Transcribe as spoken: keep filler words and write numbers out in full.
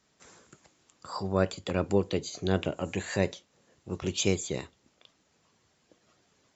хватит работать надо отдыхать выключайся